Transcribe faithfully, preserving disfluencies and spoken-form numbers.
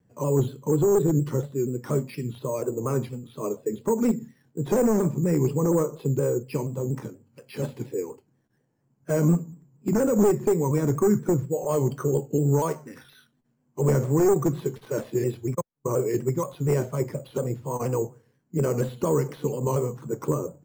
I was I was always interested in the coaching side and the management side of things. Probably the turnaround for me was when I worked under John Duncan at Chesterfield. Um, you know that weird thing where we had a group of what I would call all-rightness, and we had real good successes. We got promoted. We got to the F A Cup semi-final. You know, an historic sort of moment for the club.